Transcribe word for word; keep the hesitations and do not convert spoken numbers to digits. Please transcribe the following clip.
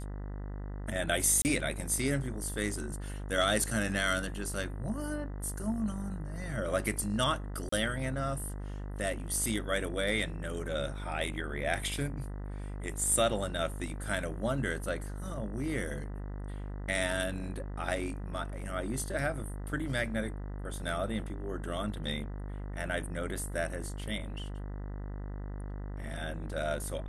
And I see it. I can see it in people's faces. Their eyes kind of narrow, and they're just like, what's going on there? Like, it's not glaring enough that you see it right away and know to hide your reaction. It's subtle enough that you kind of wonder. It's like, oh, weird. And I, my, you know, I used to have a pretty magnetic personality, and people were drawn to me. And I've noticed that has changed. And uh, so